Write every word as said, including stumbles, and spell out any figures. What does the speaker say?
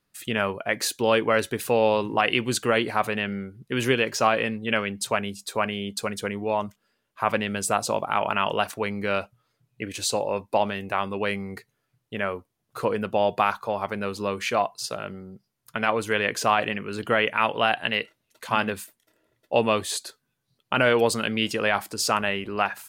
you know, exploit. Whereas before, like, it was great having him. It was really exciting, you know, in twenty twenty, twenty twenty-one, having him as that sort of out and out left winger. He was just sort of bombing down the wing, you know, cutting the ball back or having those low shots. Um, and that was really exciting. It was a great outlet, and it kind of almost, I know it wasn't immediately after Sané left